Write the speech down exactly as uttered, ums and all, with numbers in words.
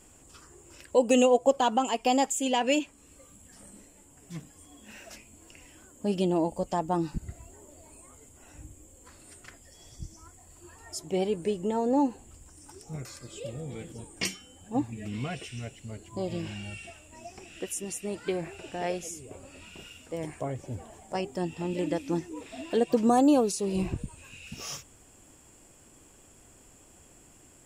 O Ginoo ko tabang, I cannot see labi. Uy, Ginoo ko tabang. It's very big now, no? That's so small. Huh? Much, much, much more. That's the snake there, guys. There. Python. Python, only that one. A lot of money also here.